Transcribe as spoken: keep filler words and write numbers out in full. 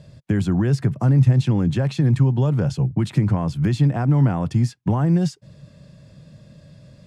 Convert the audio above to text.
There's a risk of unintentional injection into a blood vessel, which can cause vision abnormalities, blindness,